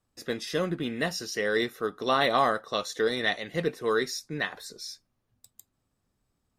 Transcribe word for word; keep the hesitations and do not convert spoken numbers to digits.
It has been shown to be necessary for Gly R clustering at inhibitory synapses.